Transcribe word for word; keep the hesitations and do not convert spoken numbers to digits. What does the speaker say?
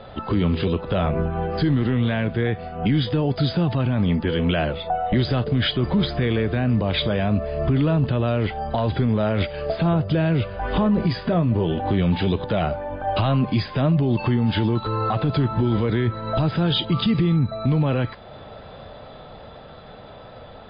Kuyumculuktan tüm ürünlerde yüzde otuza varan indirimler. yüz altmış dokuz TL'den başlayan pırlantalar, altınlar, saatler Han İstanbul Kuyumculuk'ta. Han İstanbul Kuyumculuk, Atatürk Bulvarı, Pasaj iki bin numara